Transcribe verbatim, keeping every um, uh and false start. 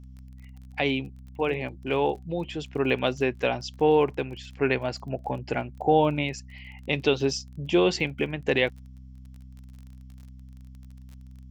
Hay, por ejemplo, muchos problemas de transporte, muchos problemas como con trancones. Entonces, yo sí implementaría